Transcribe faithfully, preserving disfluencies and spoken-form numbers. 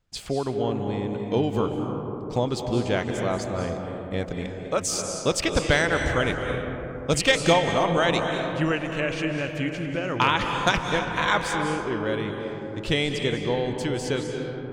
It's four to one win over Columbus Blue Jackets last night. Anthony, let's let's get the banner printed. Let's get going. I'm ready. You ready to cash in that futures bet or what? I, I am absolutely ready. The Canes get a goal, two assists.